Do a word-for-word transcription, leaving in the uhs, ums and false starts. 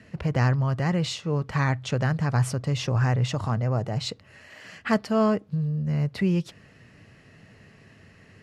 پدر مادرش رو طرد شدن توسط شوهرش و خانواده‌اش. حتی توی یک